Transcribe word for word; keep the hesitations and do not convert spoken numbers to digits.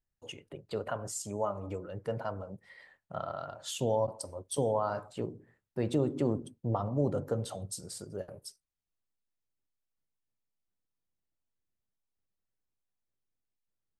决定，就他们希望有人跟他们呃说怎么做啊，就对，就就盲目的跟从指示这样子。